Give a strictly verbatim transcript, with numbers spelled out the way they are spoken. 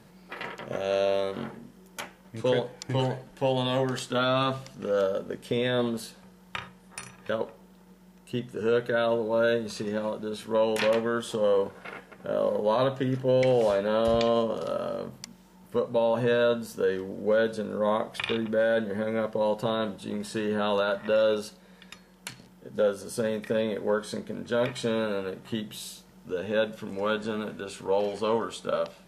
Um, pull, pull, pulling over stuff. The the cams help keep the hook out of the way. You see how it just rolled over. So uh, a lot of people I know, uh, football heads, they wedge in rocks pretty bad and you're hung up all the time. But you can see how that does. It does the same thing. It works in conjunction and it keeps the head from wedging. It just rolls over stuff.